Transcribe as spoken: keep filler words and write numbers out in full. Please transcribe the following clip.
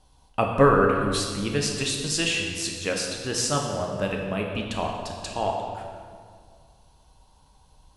A bird whose thievish disposition suggested to someone that it might be taught to talk.